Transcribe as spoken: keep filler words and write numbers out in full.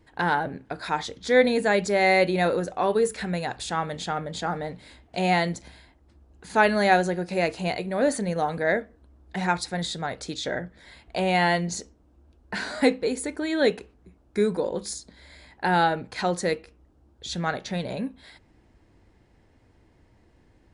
um, Akashic Journeys I did, you know, it was always coming up, shaman, shaman, shaman. And finally I was like, okay, I can't ignore this any longer. I have to find a shamanic teacher. And I basically like Googled um, Celtic shamanic training.